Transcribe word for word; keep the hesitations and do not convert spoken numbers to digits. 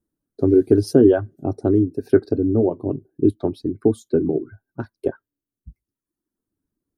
De brukade säga att han inte fruktade någon utom sin fostermor, Akka.